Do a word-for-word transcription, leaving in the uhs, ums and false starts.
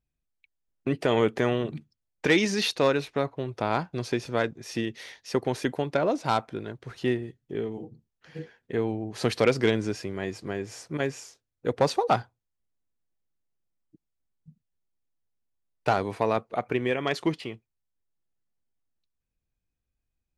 Então, eu tenho três histórias pra contar. Não sei se vai, se, se eu consigo contar elas rápido, né? Porque eu, eu são histórias grandes assim, mas, mas, mas eu posso falar. Tá, eu vou falar a primeira mais curtinha.